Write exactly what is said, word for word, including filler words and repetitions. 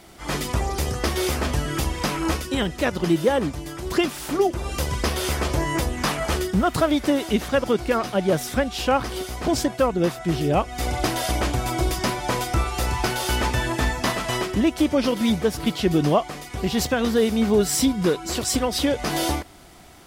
Et un cadre légal très flou. Notre invité est Fred Requin, alias French Shark, concepteur de F P G A. L'équipe aujourd'hui d'Astrid chez Benoît. Et j'espère que vous avez mis vos seeds sur silencieux.